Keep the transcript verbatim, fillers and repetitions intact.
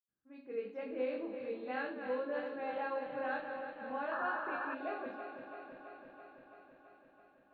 विक्रेचे ध्येय हुंपिल्ल्यान बोनस मेळ्ळ्या उपरांत मळबाक तेंकिल्लें म्हजें.